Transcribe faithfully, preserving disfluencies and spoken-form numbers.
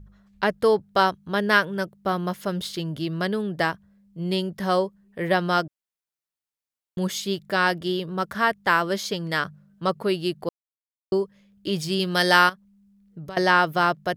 ꯑꯇꯣꯞꯄ ꯃꯅꯥꯛ ꯅꯛꯄ ꯃꯐꯝꯁꯤꯡꯒꯤ ꯃꯅꯨꯡꯗ ꯅꯤꯡꯊꯧ ꯔꯥꯃꯥꯘ꯭ꯔꯥꯃꯨꯁꯤꯀꯥꯒꯤ ꯃꯈꯥꯇꯥꯕꯁꯤꯡꯅ ꯃꯈꯣꯏꯒꯤ ꯀꯣꯅꯨꯡ ꯑꯗꯨ ꯏꯓꯤꯃꯥꯂꯥ ꯚꯥꯂꯥꯚꯥꯄꯠꯇ